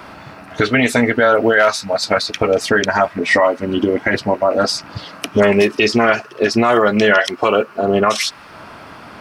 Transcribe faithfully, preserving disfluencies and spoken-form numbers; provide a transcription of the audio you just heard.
Because when you think about it, where else am I supposed to put a three and a half inch drive when you do a case mod like this? I mean, there's no, there's nowhere in there I can put it. I mean, I've